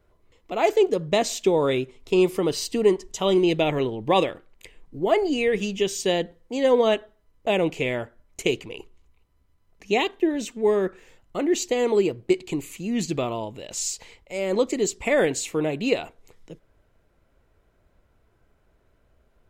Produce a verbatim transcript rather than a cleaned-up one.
But I think the best story came from a student telling me about her little brother. One year, he just said, you know what? I don't care. Take me. The actors were understandably a bit confused about all this and looked at his parents for an idea.